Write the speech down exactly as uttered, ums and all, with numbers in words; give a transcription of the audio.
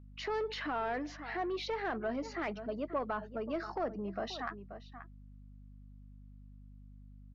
چون چارلز همیشه همراه سگ‌های با وفای خود میباشد.